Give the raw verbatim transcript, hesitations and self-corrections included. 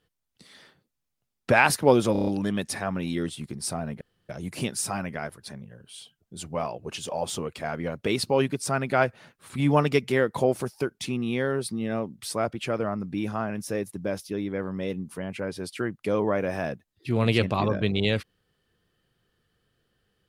Basketball, there's a limit to how many years you can sign a guy. You can't sign a guy for ten years as well, which is also a caveat. Baseball, you could sign a guy. If you want to get Garrett Cole for thirteen years and, you know, slap each other on the behind and say it's the best deal you've ever made in franchise history, go right ahead. Do you want to you get Baba Bonilla?